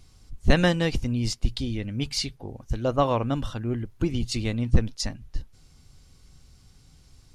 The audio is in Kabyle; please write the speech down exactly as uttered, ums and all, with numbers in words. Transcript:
Tamanegt n yiztikiyen Miksiku tella d aɣrem amexlul n wid yettganin tamettant.